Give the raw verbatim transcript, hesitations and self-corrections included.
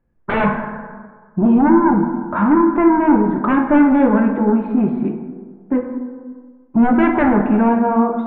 日本簡単なんですよ。簡単で割と美味しいし。で、煮魚嫌いな